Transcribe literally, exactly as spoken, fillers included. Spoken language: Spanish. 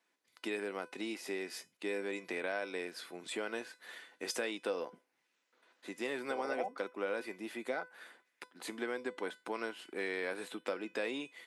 quieres ver matrices, quieres ver integrales, funciones, está ahí todo. Si tienes una buena calculadora científica, simplemente pues pones, eh, haces tu tablita ahí